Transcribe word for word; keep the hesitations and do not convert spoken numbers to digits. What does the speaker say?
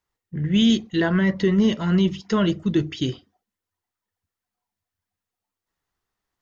Lui la maintenait en évitant les coups de pied.